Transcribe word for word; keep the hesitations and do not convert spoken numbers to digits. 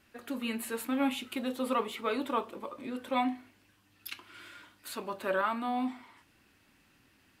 Tu więc zastanawiam się, kiedy to zrobić. Chyba jutro, jutro w sobotę rano.